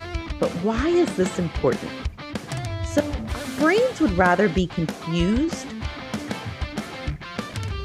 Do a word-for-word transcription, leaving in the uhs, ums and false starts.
But why is this important? So our brains would rather be confused